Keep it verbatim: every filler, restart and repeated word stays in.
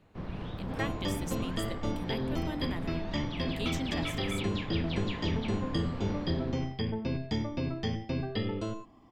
In practice, this means that we connect with one another, engage in justice,